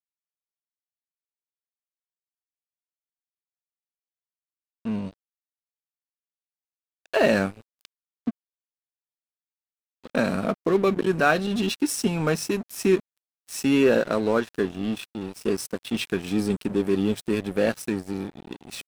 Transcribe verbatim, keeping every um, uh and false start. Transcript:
Hum. É, é, a probabilidade diz que sim, mas se, se, se a a lógica diz que, se as estatísticas dizem que deveríamos ter diversas e- e